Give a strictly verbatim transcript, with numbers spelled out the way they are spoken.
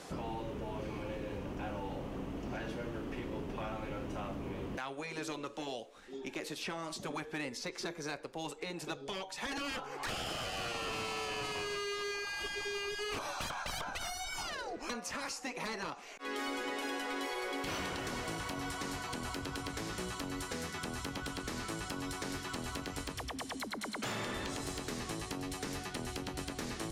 call the ball going in at all. I just remember people piling on top of me. Now Wheeler's on the ball. He gets a chance to whip it in. Six seconds left. The ball's into the box. Header! Fantastic header.